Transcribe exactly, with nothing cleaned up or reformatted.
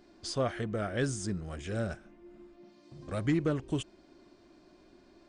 صاحب عز وجاه، ربيب القصور